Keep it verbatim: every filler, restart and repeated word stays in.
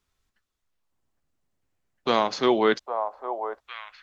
对啊，所以我会，对啊，所以我会。